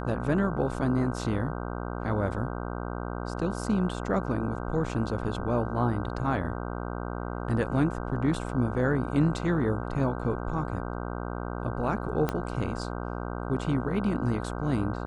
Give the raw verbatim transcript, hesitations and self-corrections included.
That venerable financier, however, still seemed struggling with portions of his well-lined attire, and at length produced from a very interior tailcoat pocket a black oval case, which he radiantly explained